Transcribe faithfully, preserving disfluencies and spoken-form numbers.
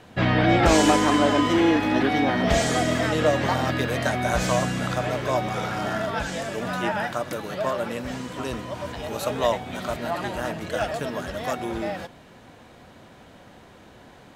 วันนี้เรามาทำอะไรกันที่อยุธยาวันนี้เรามาเปลี่ยนบรรยากาศการซ้อมนะครับแล้วก็มาลงทีมนะครับโดยเฉพาะเราเน้นผู้เล่นตัวสำรองนะครับที่จะให้มีการเคลื่อนไหวแล้วก็ดู